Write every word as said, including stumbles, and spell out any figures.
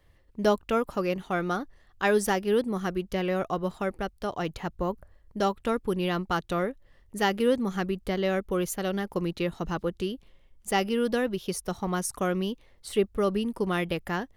doctor Khagen Sharma আৰু জাগিৰোড মহাবিদ্যালয়ৰ অৱসৰপ্ৰাপ্ত অধ্যাপক ডক্টৰ পুনিৰাম পাটৰ, জাগিৰোড মহাবিদ্যালয়ৰ পৰিচালনা কমিটিৰ সভাপতি, জাগিৰোডৰ বিশিষ্ট সমাজকৰ্মী শ্ৰী প্ৰবীণ কুমাৰ ডেকা